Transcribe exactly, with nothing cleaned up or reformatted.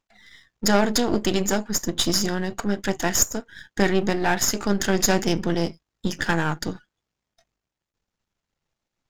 Giorgio utilizzò quest'uccisione come pretesto per ribellarsi contro il già debole il Khanato.